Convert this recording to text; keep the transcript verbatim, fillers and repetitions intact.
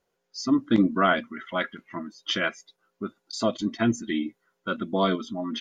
Something bright reflected from his chest with such intensity that the boy was momentarily